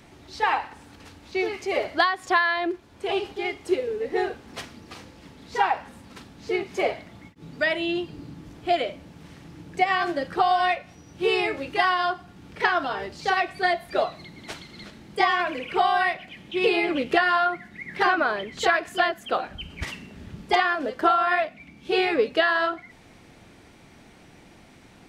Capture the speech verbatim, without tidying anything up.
Sharks, shoot two. Last time. Take it to the hoop. Sharks, shoot two. Ready, hit it. Down the court, here we go. Come on, Sharks, let's score. Down the court, here we go. Come on, Sharks, let's score. Down the court, here we go.